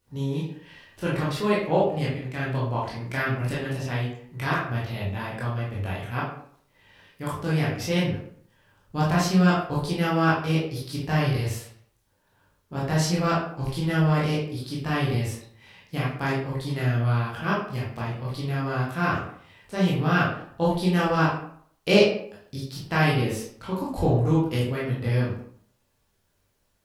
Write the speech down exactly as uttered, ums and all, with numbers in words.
นี้ส่วนคำช่วยโอเนี่ยเป็นการบ่งบอกถึงการเพราะฉะนั้นจะใช้กะมาแทนได้ก็ไม่เป็นไรครับยกตัวอย่างเช่น私は沖縄へ行きたいです私は沖縄へ行きたいですอยากไปโอกินาวาครับอยากไปโอกินาวาค่ะจะเห็นว่าโอกินาวาเอะอิกิไตเดสเขาก็คงรูปเอกไว้เหมือนเดิม